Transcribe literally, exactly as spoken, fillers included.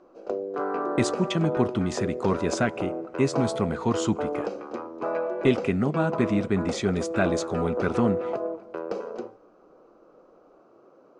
Escúchame por tu misericordia, Saque, es nuestro mejor súplica. El que no va a pedir bendiciones tales como el perdón,